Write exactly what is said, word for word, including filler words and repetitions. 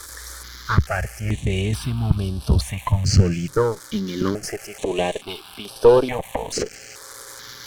A partir de ese momento se consolidó en el once titular de Vittorio Pozzo.